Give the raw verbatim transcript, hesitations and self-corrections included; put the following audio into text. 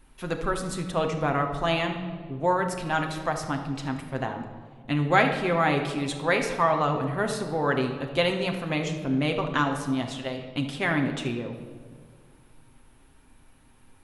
For the persons who told you about our plan, words cannot express my contempt for them. And right here I accuse Grace Harlow and her sorority of getting the information from Mabel Allison yesterday and carrying it to you.